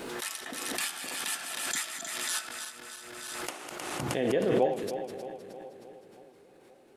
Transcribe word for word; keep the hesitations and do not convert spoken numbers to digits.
And the other bolt is